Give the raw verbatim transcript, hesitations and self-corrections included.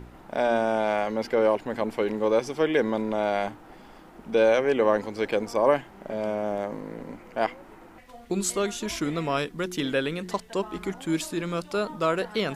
Eh, vi skal gjøre alt vi kan for å unngå det selvfølgelig, men eh, det vil jo være en konsekvens av det. Eh, ja. Onsdag tjuesjuende mai ble tildelingen tatt opp i kulturstyremøtet, der det enstemmig